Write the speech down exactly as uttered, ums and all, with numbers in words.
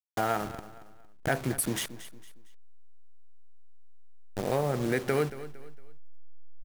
اكلة سوشي. اه اللي انت قلت